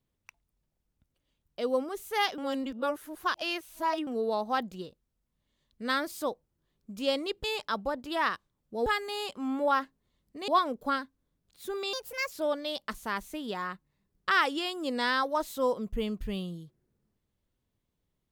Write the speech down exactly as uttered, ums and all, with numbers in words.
Ɛwom sɛ nnwonibɔfofa ɛresae ngo wɔ hɔ deɛ, nanso deɛ nnipa ne abɔdeɛ a wɔwɔ ne mmoa ne wɔn nkwa tumi tena so ne asase yaa a yɛn nyinaa wɔ so mprempren yi.